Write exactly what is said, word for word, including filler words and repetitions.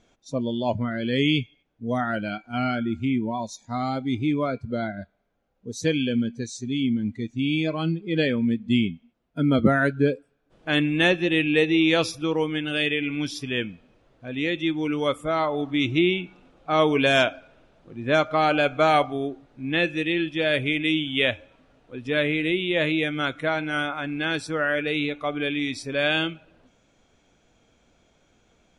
صلى الله عليه وعلى آله وأصحابه وأتباعه وسلم تسليما كثيرا إلى يوم الدين. أما بعد، النذر الذي يصدر من غير المسلم هل يجب الوفاء به أو لا؟ ولذا قال باب نذر الجاهلية، والجاهلية هي ما كان الناس عليه قبل الإسلام